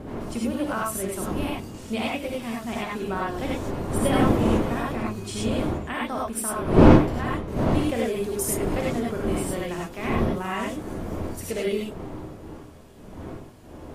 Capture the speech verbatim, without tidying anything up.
ជាមួយលោកអស្រីសុភ័ក្រអ្នកឯកទេសខាងផ្នែកអភិបាលកិច្ចស្ថាប័នកម្ពុជាអាចតបពិសោធន៍ខ្លះពីកលយុគសេដ្ឋកិច្ចនៅប្រទេសស្រីលង្កាឡើងសេចក្តី